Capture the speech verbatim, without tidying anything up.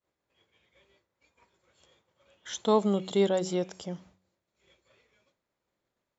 что внутри розетки